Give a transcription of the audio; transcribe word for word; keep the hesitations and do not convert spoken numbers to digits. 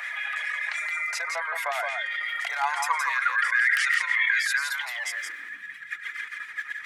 Tip number five. Get on to land or back in the boat as soon as possible.